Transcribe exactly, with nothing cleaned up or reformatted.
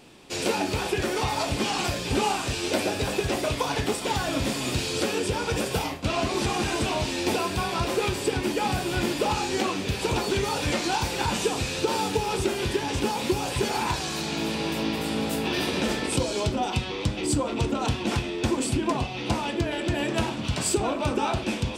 Sormadan, sormadan, kuş gibi aynen. Sormadan,